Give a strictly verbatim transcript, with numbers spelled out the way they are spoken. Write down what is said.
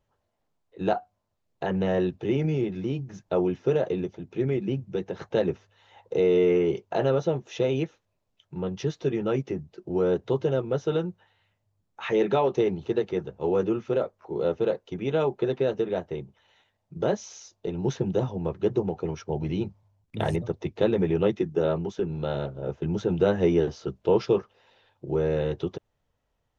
لا، انا البريمير ليجز او الفرق اللي في البريمير ليج بتختلف. إيه، انا مثلا شايف مانشستر يونايتد وتوتنهام مثلا هيرجعوا تاني، كده كده هو دول فرق فرق كبيره وكده كده هترجع تاني. بس الموسم ده هم بجد هم ما كانوش موجودين. يعني انت بالظبط. بتتكلم اليونايتد ده موسم، آه، في الموسم ده هي ستاشر، وتوتنهام